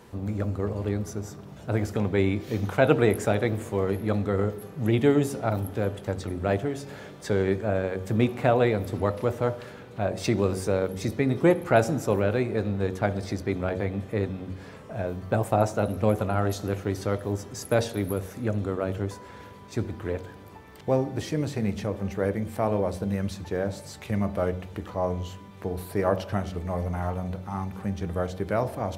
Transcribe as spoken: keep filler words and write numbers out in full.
Younger audiences. I think it's going to be incredibly exciting for younger readers and uh, potentially writers to, uh, to meet Kelly and to work with her. Uh, she was, uh, she's been a great presence already in the time that she's been writing in uh, Belfast and Northern Irish literary circles, especially with younger writers. She'll be great. Well, the Seamus Heaney Children's Writing Fellow, as the name suggests, came about because both the Arts Council of Northern Ireland and Queen's University Belfast